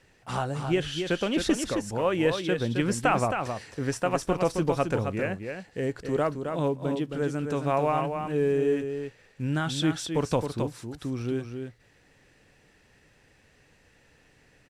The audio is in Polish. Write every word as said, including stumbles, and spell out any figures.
Ale, Ale jeszcze, jeszcze to nie wszystko, to nie wszystko bo, bo jeszcze, jeszcze będzie wystawa. Wystawa, wystawa Sportowcy, Sportowcy Bohaterowie, bohaterowie która, która o, będzie prezentowała, prezentowała y, naszych, naszych sportowców, sportowców którzy, którzy